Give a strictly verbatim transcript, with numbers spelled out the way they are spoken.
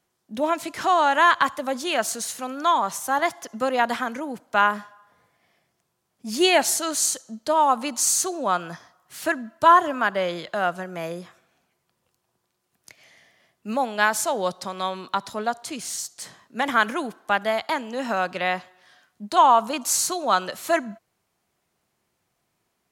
Då han fick höra att det var Jesus från Nasaret började han ropa: Jesus, Davids son, förbarma dig över mig. Många sa åt honom att hålla tyst, men han ropade ännu högre: Davids son, förbarma